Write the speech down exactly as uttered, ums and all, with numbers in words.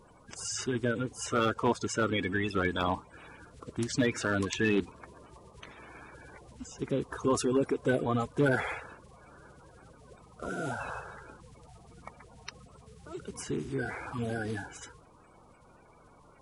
It's, again, it's uh, close to seventy degrees right now, but these snakes are in the shade. Let's take a closer look at that one up there. Uh, let's see here. There he is.